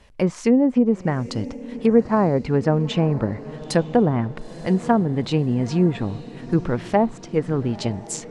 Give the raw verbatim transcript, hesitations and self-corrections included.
As soon as he dismounted, he retired to his own chamber, took the lamp, and summoned the genie as usual, who professed his allegiance.